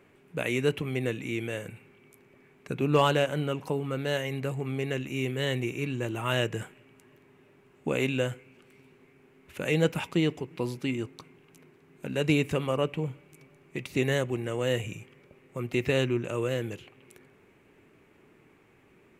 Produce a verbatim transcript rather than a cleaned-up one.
بعيدة من الإيمان، تدل على أن القوم ما عندهم من الإيمان إلا العادة، وإلا فأين تحقيق التصديق الذي ثمرته اجتناب النواهي وامتثال الأوامر؟